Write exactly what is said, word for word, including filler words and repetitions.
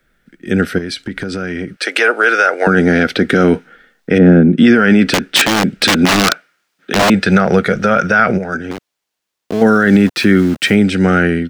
interface, because I to get rid of that warning, I have to go and either I need to change to not I need to not look at that that warning, or I need to change my